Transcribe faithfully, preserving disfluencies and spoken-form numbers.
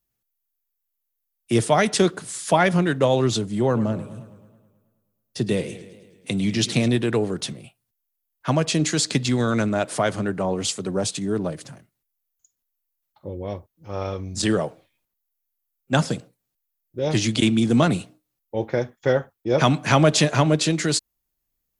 If I took five hundred dollars of your money today and you just handed it over to me, how much interest could you earn on that five hundred dollars for the rest of your lifetime? Oh, wow. Um, Zero. Nothing. Because yeah. you gave me the money. Okay, fair. Yeah. How, how much, how much interest